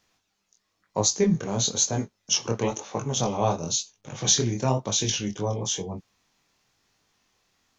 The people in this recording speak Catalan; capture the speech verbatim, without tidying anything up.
Els temples estan sobre plataformes elevades per facilitar el passeig ritual següent.